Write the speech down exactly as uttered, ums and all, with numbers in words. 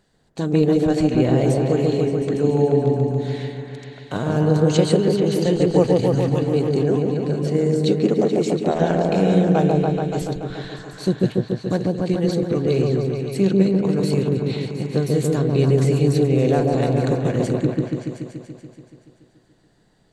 También hay facilidades, por ejemplo, a los muchachos les gusta el deporte normalmente, ¿no? Entonces, yo quiero participar en balonmano. Súper. ¿Cuánto tiene su promedio? ¿Sirve o no sirve? Entonces, también exigen su nivel académico para ese tipo.